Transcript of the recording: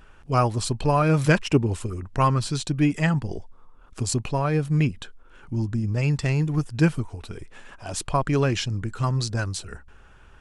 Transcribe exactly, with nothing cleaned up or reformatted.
While the supply of vegetable food promises to be ample, the supply of meat will be maintained with difficulty as population becomes denser.